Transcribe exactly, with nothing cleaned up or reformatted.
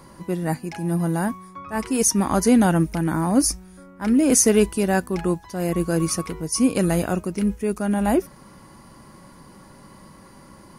उपरि राखिदिनु होला ताकि यसमा अझै नरमपना आओस्। हामीले यसरी केराको डोप तयारी गरिसकेपछि यसलाई अर्को दिन प्रयोग गर्नलाई